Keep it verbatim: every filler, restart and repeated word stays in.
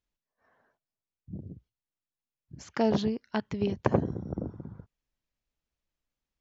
Скажи ответ.